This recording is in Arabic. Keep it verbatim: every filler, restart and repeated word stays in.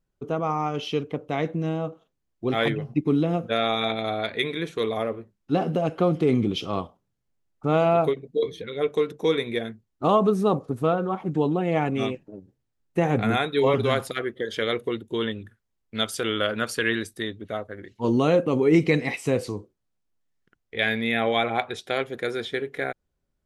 تبع الشركه بتاعتنا والحاجات ايوه. دي كلها. ده انجلش ولا عربي؟ لا ده اكونت انجلش اه. ف كولد كول، شغال كولد كولينج يعني. اه بالظبط، فالواحد والله اه. يعني تعب من انا عندي الحوار برضه واحد ده. صاحبي كان شغال كولد كولينج، نفس ال نفس الريل استيت بتاعتك دي. والله طب وايه كان احساسه؟ يعني هو على- اشتغل في كذا شركة.